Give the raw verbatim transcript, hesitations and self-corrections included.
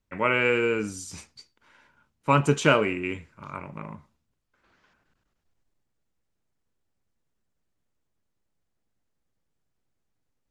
And what is Fonticelli? I don't know.